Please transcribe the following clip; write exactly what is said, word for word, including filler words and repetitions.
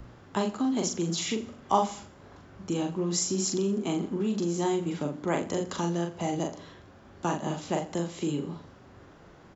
Icon has been stripped of their glossy skin and redesigned with a brighter colour palette but a flatter feel.